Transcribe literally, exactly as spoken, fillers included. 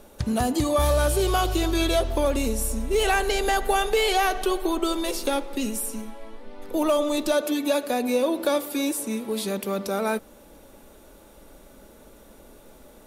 Najua lazima ukimbilie polisi, ila nimekwambia tu kudumisha pisi. Ulomwita twiga kageuka fisi, ushatwa talaka.